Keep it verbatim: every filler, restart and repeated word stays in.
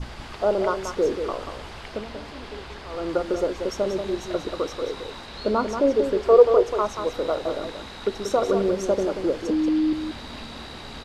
on a max grade column. The maximum grade column represents percentages of the course grade. The max grade is the total points possible for that item, which you set when you are setting up the activity.